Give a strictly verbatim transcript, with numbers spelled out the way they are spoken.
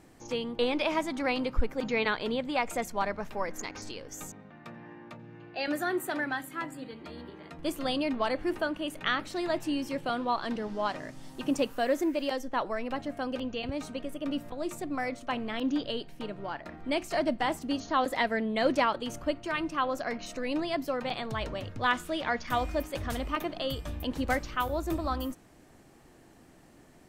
and it has a drain to quickly drain out any of the excess water before its next use. Amazon summer must-haves you didn't know you needed. This lanyard waterproof phone case actually lets you use your phone while underwater. You can take photos and videos without worrying about your phone getting damaged because it can be fully submerged by ninety-eight feet of water. Next are the best beach towels ever, no doubt. These quick drying towels are extremely absorbent and lightweight. Lastly, our towel clips that come in a pack of eight and keep our towels and belongings